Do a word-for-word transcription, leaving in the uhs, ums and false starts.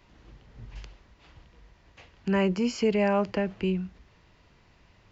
найди сериал топи